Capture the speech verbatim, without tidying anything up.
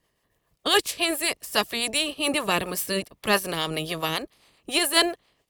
أچھ ہٕنٛزِ سفیدی ہٕنٛدِ ورمہٕ سۭتۍ پرزناونہٕ یِوان یہِ زن